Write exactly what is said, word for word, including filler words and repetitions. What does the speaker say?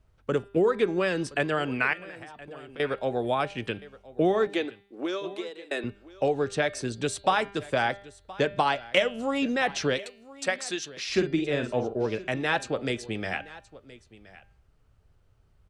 But if Oregon wins and they're a nine and a half point favorite over Washington, Oregon will get in over Texas, despite the fact that by every metric, Texas should be in over Oregon. And that's what makes me mad.